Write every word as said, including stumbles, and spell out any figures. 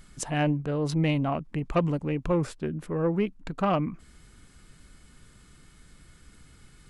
His handbills may not be publicly posted for a week to come.